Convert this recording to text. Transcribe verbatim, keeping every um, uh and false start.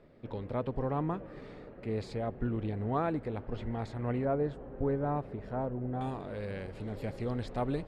El contrato programa que sea plurianual y que en las próximas anualidades pueda fijar una eh, financiación estable